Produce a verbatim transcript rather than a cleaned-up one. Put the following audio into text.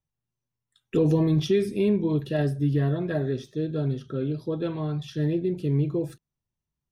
دومین چیز این بود که از دیگران در رشته دانشگاهی خودمان شنیدیم که می‌گفتند